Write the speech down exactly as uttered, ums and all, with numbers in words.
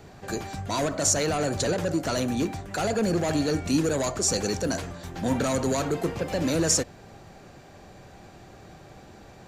மாவட்ட செயலாளர் ஜலபதி தலைமையில் கழக நிர்வாகிகள் தீவிர வாக்கு சேகரித்தனர். மூன்றாவது வார்டுக்குட்பட்ட மேல